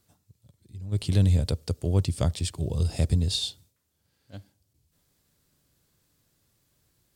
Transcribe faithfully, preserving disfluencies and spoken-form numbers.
i nogle af kilderne her, der, der bruger de faktisk ordet happiness. Ja.